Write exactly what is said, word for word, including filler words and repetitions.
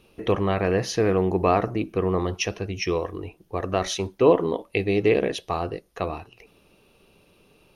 tornare ad essere Longobardi per una manciata di giorni, guardarsi intorno e vedere spade, cavalli.